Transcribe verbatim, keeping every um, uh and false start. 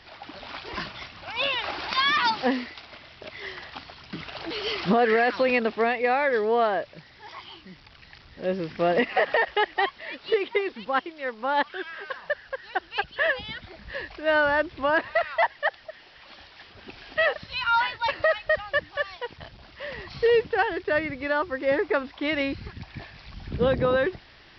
Mud wrestling in the front yard or what? This is funny. She keeps biting your butt. No, that's funny. She always like bites on the butt. She's trying to tell you to get off her. Here comes Kitty. Look, go there.